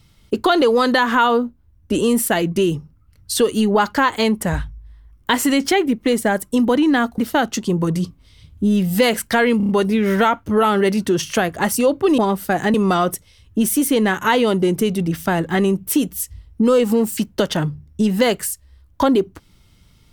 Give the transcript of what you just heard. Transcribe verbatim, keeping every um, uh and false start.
e come dey wonder how the inside dey. So e waka enter. As he dey check the place out, in body now, the fire chook in body. He vex, carry body wrap round, ready to strike. As he open one file and him mouth, he see say na iron then take do the file, and in teeth no even fit touch am. He vex, come dey